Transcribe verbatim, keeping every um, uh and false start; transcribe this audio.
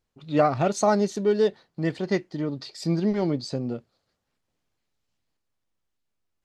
Ya her sahnesi böyle nefret ettiriyordu. Tiksindirmiyor muydu seni de?